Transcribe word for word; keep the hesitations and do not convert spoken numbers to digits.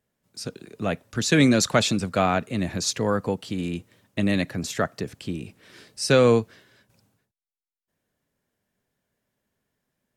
So, like pursuing those questions of God in a historical key and in a constructive key. So